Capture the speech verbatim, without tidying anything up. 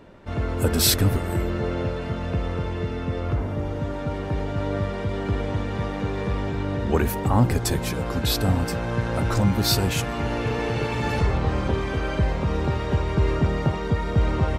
A discovery. What if architecture could start a conversation?